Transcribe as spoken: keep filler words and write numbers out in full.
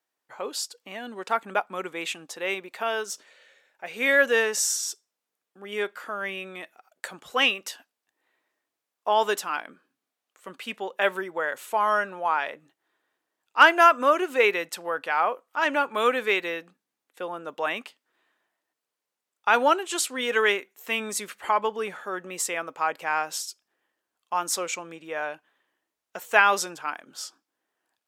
host, and we're talking about motivation today because I hear this reoccurring complaint all the time from people everywhere, far and wide. I'm not motivated to work out. I'm not motivated, fill in the blank. I want to just reiterate things you've probably heard me say on the podcast, on social media, a thousand times.